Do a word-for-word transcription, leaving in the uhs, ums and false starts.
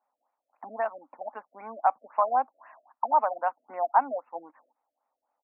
wieder so 'n totes Ding abgefeuert. Aber dann dachte ich mir andersrum